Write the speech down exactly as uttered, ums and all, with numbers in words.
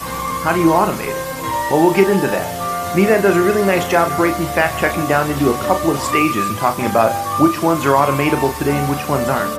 How do you automate it? Well, we'll get into that. Nivan does a really nice job breaking fact checking down into a couple of stages and talking about which ones are automatable today and which ones aren't.